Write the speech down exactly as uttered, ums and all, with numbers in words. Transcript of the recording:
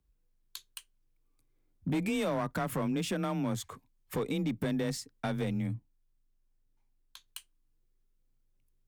Begin your waka from National Mosque for Independence Avenue.